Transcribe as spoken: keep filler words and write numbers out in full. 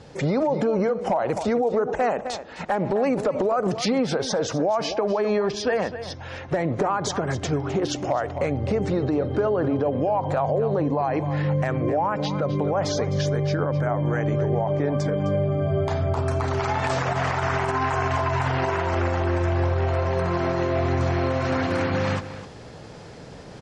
If you will do your part, if you will repent and believe the blood of Jesus has washed away your sins, then God's going to do His part and give you the ability to walk a holy life and watch the blessings that you're about ready to walk into.